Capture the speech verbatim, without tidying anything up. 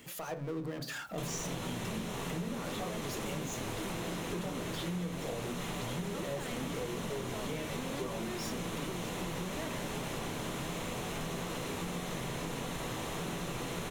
five milligrams of C B D. And we're not talking just any C B D. We're talking premium quality, U S D A organic grown C B D.